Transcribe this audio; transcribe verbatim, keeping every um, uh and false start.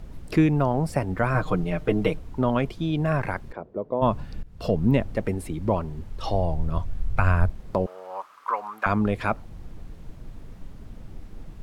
คือน้องแซนดราคนเนี้ยเป็นเด็กน้อยที่น่ารักครับแล้วก็ผมเนี่ยจะเป็นสีบรอนซ์ทองเนาะตาโตกลมดำเลยครับ